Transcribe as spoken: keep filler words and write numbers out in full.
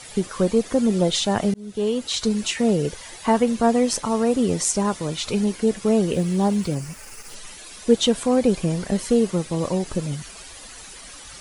He quitted the militia and engaged in trade, having brothers already established in a good way in London, which afforded him a favourable opening.